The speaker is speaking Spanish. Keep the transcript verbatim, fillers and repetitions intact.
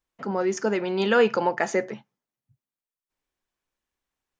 como disco de vinilo y como casete.